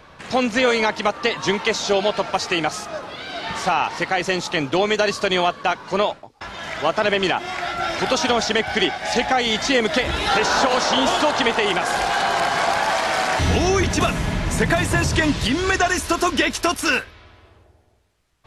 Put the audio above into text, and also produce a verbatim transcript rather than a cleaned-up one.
ポン強いが決まって準決勝も突破しています。さあ世界選手権銅メダリストに終わったこの渡辺美奈、今年の締めくくり世界一へ向け決勝進出を決めています。大一番、世界選手権銀メダリストと激突。